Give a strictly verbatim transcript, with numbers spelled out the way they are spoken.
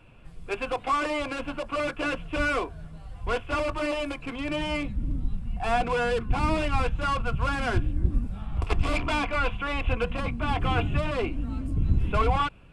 This is a party and this is a protest too. We're celebrating the community and we're empowering ourselves as renters to take back our streets and to take back our city. So we want